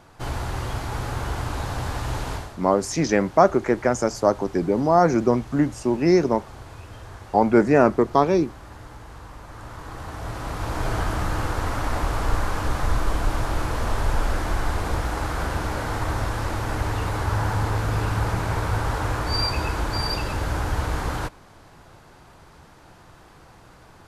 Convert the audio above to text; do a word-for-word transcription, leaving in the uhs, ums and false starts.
Moi aussi, j'aime pas que quelqu'un s'assoie à côté de moi, je donne plus de sourire, donc on devient un peu pareil.